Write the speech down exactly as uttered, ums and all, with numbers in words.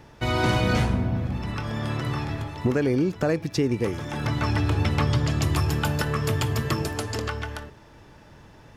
முதலில் தலைப்புச் செய்திகள்.